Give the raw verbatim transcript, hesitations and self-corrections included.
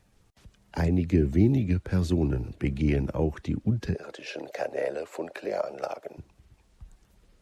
Einige wenige Personen begehen auch die unterirdischen Kanäle von Kläranlagen.